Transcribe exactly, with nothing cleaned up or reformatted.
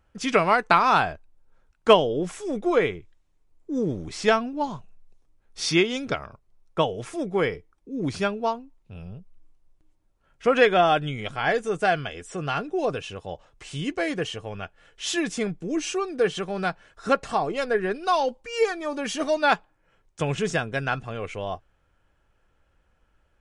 急转弯答案：苟富贵，勿相忘。谐音梗，苟富贵，勿相忘。嗯，说这个女孩子在每次难过的时候、疲惫的时候呢，事情不顺的时候呢，和讨厌的人闹别扭的时候呢，总是想跟男朋友说：